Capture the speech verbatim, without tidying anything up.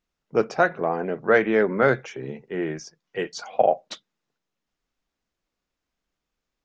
The tagline of Radio Mirchi is It's hot!